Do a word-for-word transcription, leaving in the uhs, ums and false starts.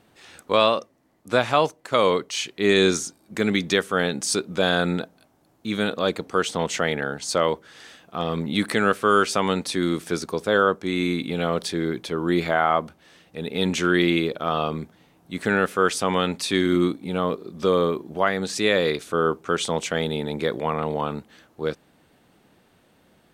Well, the health coach is going to be different than even like a personal trainer. So um, you can refer someone to physical therapy, you know, to, to rehab an injury. Um, you can refer someone to, you know, the Y M C A for personal training and get one-on-one with